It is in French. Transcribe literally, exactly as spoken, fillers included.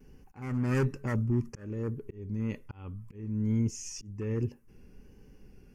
Ahmed Abou Taleb est né à Beni Sidel.